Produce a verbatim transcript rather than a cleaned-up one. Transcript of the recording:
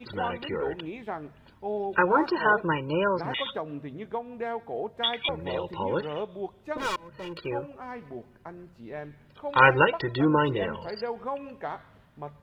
manicured. I want to have my nails nail polish. No, thank you. I'd like to do my nails.